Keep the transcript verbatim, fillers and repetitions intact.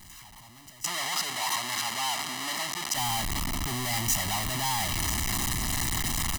ซึ่งเราก็เคยบอกเขานะครับว่าไม่ต้องพูดจารุนแรงใส่เราก็ได้